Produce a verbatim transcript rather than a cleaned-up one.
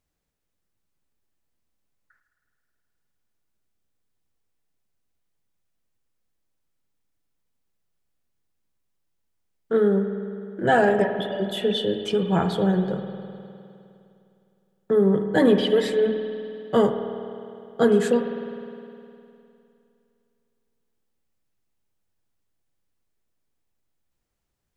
嗯，那感觉确实挺划算的。嗯，那你平时，嗯嗯，你说，